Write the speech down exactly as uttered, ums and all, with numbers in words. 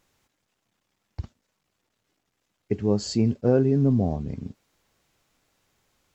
It was seen early in the morning.